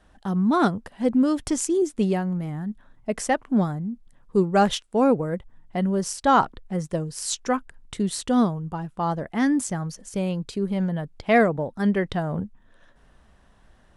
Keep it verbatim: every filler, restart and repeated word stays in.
A monk had moved to seize the young man, except one, who rushed forward and was stopped as though struck to stone by Father Anselm's saying to him in a terrible undertone,